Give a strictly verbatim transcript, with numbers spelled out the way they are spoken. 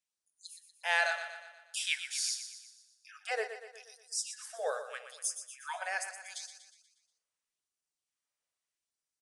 Adam Pierce. You don't get it? Season four, when Roman has to